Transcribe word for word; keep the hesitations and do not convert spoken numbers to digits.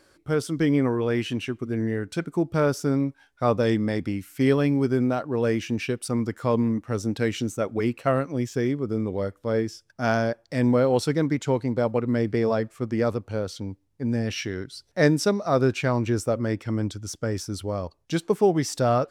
person being in a relationship with a neurotypical person, how they may be feeling within that relationship, some of the common presentations that we currently see within the workplace. Uh, and we're also going to be talking about what it may be like for the other person in their shoes, and some other challenges that may come into the space as well. Just before we start,